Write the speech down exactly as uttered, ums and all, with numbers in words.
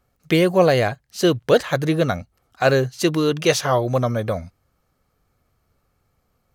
बे गलाया जोबोद हाद्रि गोनां आरो जोबोद गेसाव मोनामनाय दं!